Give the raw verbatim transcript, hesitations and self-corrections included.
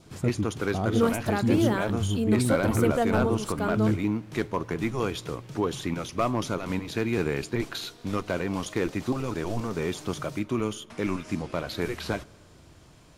Estos tres personajes desnudados estarán relacionados con Madeline. ¿Que por qué digo esto? Pues si nos vamos a la miniserie de Stakes, notaremos que el título de uno de estos capítulos, el último para ser exacto,